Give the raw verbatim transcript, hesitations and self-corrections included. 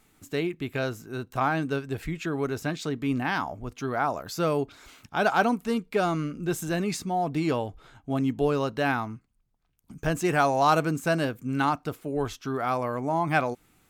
State, because the time, the, the future would essentially be now with Drew Allar. So I, I don't think um, this is any small deal when you boil it down. Penn State had a lot of incentive not to force Drew Allar along, had a